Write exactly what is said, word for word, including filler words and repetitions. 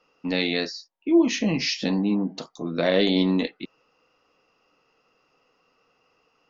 Nenna-as: Iwacu annect-nni n tqeḍɛiyin i teččiḍ?